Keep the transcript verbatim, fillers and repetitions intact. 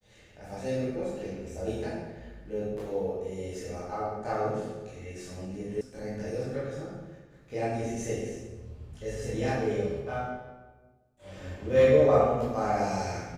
La fase de grupos, que está ahorita, luego eh, se va a octavos, que son diez, treinta y dos creo que son, quedan dieciséis. Ese sería de octavos. Luego vamos para